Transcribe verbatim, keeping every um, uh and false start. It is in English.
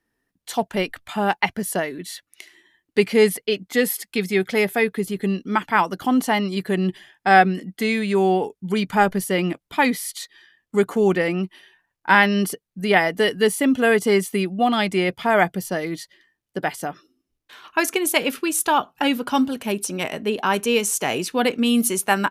topic per episode, because it just gives you a clear focus. You can map out the content, you can um, do your repurposing post recording, and yeah, the, the simpler it is, the one idea per episode, the better. I was going to say, if we start overcomplicating it at the idea stage, what it means is then that